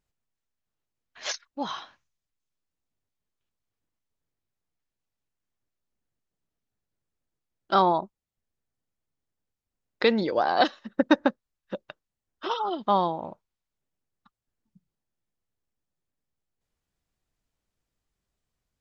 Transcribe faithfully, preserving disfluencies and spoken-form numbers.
哇，哦，跟你玩，哦，